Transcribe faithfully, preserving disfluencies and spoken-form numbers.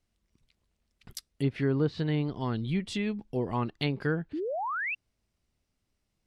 If you're listening on YouTube or on Anchor,